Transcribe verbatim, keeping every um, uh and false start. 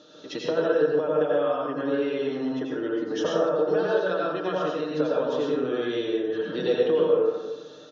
Citarea din partea primăriei municipiului Timișoara urmează ca în prima ședință a Consiliului Director